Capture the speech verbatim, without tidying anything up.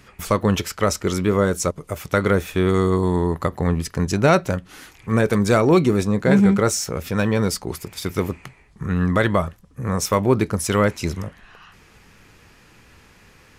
флакончик с краской разбивается о фотографию какого-нибудь кандидата, на этом диалоге возникает угу. как раз феномен искусства. То есть это вот борьба свободы и консерватизма.